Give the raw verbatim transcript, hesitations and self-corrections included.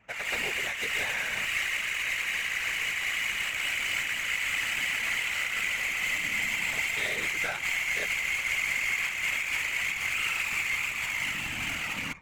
ketemu penyakitnya. Oke, sudah.